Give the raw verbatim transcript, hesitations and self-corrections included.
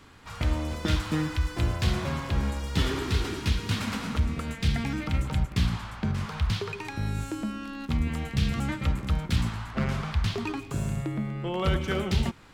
Legend